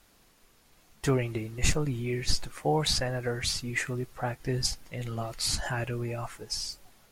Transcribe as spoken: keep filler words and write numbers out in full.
During the initial years, the four senators usually practiced in Lott's hideaway office.